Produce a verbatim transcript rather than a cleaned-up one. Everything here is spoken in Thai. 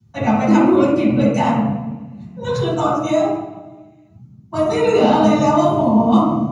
แต่กลับไปทำธุรกิจด้วยกันแล้วคือตอนเนี้ยมันไม่เหลืออะไรแล้วอะหมอ